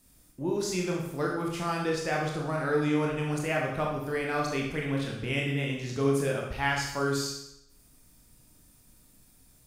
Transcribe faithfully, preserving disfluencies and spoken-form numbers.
we'll see them flirt with trying to establish the run early on, and then once they have a couple of three and outs, they pretty much abandon it and just go to a pass first